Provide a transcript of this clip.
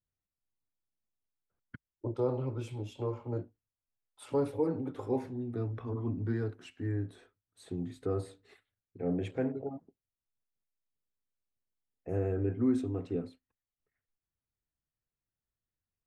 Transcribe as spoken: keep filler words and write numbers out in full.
Und dann habe ich mich noch mit zwei Freunden getroffen, wir haben ein paar Runden Billard gespielt, bisschen dies, das. Ja, und ich pennen gegangen, äh, mit Luis und Matthias.